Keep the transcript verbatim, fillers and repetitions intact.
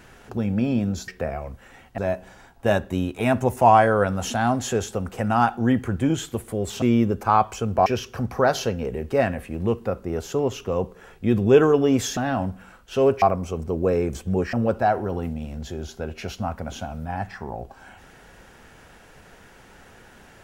means down that that the amplifier and the sound system cannot reproduce the full see the tops and bottoms, just compressing it. Again, if you looked at the oscilloscope, you'd literally sound so it's bottoms of the waves mush. And what that really means is that it's just not going to sound natural.